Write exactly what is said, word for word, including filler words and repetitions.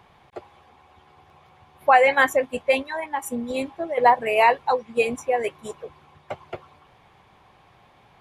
Fue además el quiteño de nacimiento de la Real Audiencia de Quito.